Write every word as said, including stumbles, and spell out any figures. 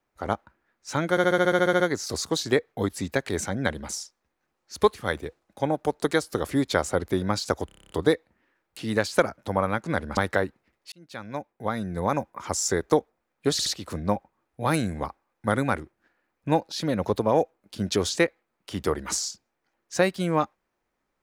からさんかげつと少しで追いついた計算になります。Spotify でこのポッドキャストがフューチャーされていましたことで聞き出したら止まらなくなります。毎回しんちゃんのワインの輪の発声とよしきくんのワインは〇〇の締めの言葉を緊張して聞いております。最近は